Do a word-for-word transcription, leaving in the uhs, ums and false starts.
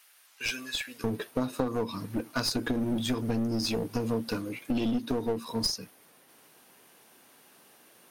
Je ne suis donc pas favorable à ce que nous urbanisions davantage les littoraux français.